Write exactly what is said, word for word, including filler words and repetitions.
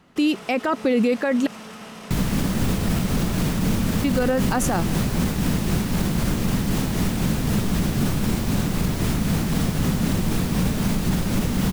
ती एका पिळगे कडल्यान गरज आसा.